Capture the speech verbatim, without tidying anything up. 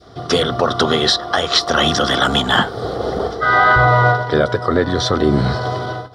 que el portugués ha extraído de la mina. Quédate con ellos, Solín.